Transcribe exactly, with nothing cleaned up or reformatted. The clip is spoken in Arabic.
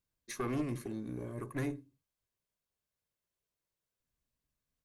تشواميني في الركنية.